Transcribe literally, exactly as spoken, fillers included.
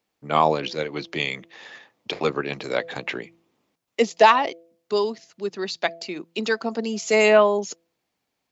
knowledge that it was being delivered into that country. Is that both with respect to intercompany sales